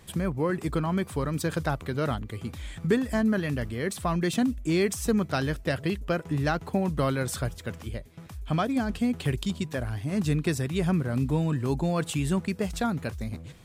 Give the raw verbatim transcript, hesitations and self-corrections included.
में world economic forum से खिताब के दौरान कही। Bill and Melinda Gates foundation ads से मुताल्लिक तहकीक पर लाखों डॉलर्स खर्च करती है। हमारी आंखें खिड़की की तरह हैं जिनके जरिए हम रंगों, लोगों और चीजों की पहचान करते हैं।